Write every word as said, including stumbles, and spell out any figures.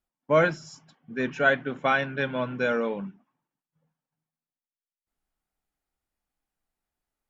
First, they tried to find him on their own.